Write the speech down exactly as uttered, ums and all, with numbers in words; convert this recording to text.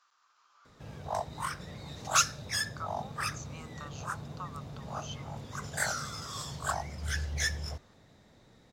Какого цвета желтого тоже?